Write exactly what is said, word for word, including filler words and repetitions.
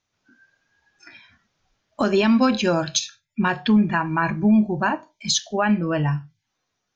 Odhiambo George matunda marbungu bat eskuan duela.